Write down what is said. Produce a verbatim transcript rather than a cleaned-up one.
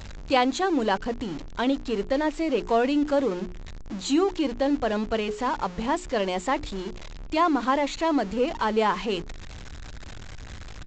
त्यांच्या मुलाखती आणि कीर्तनाचे रेकॉर्डिंग करून ज्यू कीर्तन परंपरेचा अभ्यास करण्यासाठी त्या महाराष्ट्रामध्ये आल्या आहेत.